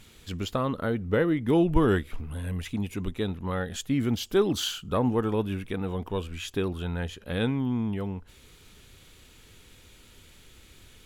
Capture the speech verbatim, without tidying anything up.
Ze bestaan uit Barry Goldberg, eh, misschien niet zo bekend, maar Stephen Stills. Dan worden dat dus kennen van Crosby, Stills en Nash en Young.